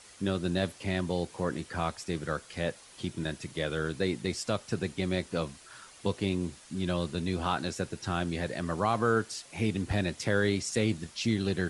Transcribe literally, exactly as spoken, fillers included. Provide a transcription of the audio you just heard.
you know, the Neve Campbell, Courtney Cox, David Arquette, keeping them together. They they stuck to the gimmick of booking, you know, the new hotness at the time. You had Emma Roberts, Hayden Panettiere, Save the Cheerleader